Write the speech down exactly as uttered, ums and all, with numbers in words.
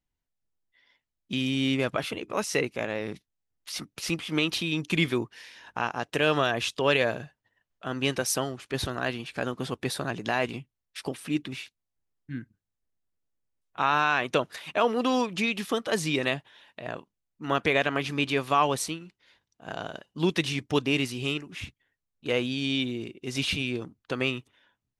E me apaixonei pela série, cara. É sim- simplesmente incrível. A, a trama, a história, a ambientação, os personagens, cada um com a sua personalidade, os conflitos. Hum. Ah, então. É um mundo de, de fantasia, né? É uma pegada mais medieval, assim. Ah, luta de poderes e reinos. E aí existe também.